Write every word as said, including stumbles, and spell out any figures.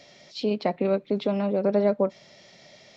চাকরি বাকরির জন্য যতটা যা করতে